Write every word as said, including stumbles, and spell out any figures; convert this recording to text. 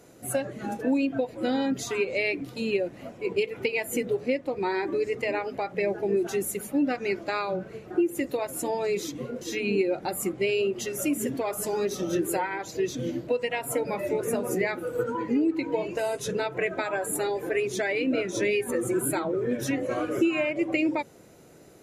O importante é que ele tenha sido retomado, ele terá um papel, como eu disse, fundamental em situações de acidentes, em situações de desastres, poderá ser uma força auxiliar muito importante na preparação frente a emergências em saúde, e ele tem um papel